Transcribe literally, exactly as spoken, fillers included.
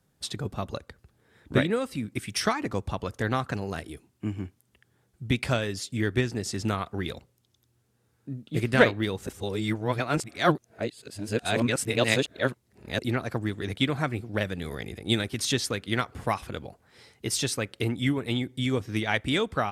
to go public. But right. you know, if you if you try to go public, they're not going to let you mm-hmm. because your business is not real. You're not right. a real thing. You're working on you're not like a real like you don't have any revenue or anything. You know, like it's just like you're not profitable. It's just like and you and you you have the I P O process.